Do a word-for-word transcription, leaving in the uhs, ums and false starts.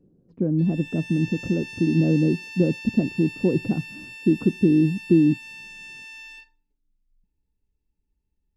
and the head of government are colloquially known as the potential troika, who could be, be